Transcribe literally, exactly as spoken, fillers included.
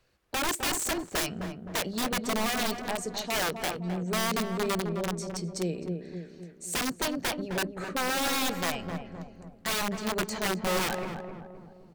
Or is there something that you were denied as a child that you really, really wanted to do? Something that you were craving and you were told no?